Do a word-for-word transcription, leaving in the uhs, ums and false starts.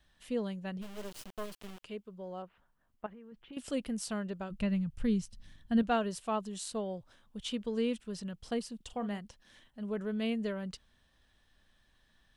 feeling than he would have supposed him capable of. But he was chiefly concerned about getting a priest, and about his father's soul, which he believed was in a place of torment, and would remain there until